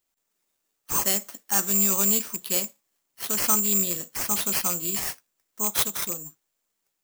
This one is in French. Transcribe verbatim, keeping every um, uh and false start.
sept avenue René Fouquet, soixante-dix mille cent soixante-dix, Port-sur-Saône.